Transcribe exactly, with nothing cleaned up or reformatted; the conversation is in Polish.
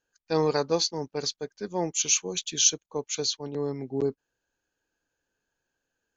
Tę radosną perspektywą przyszłości szybko przesłoniły mgły.